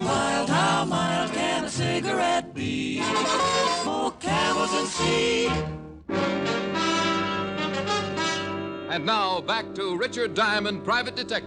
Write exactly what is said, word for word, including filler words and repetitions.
Mild, how mild can a cigarette be? Smoke camels and see. And now back to Richard Diamond, Private Detective.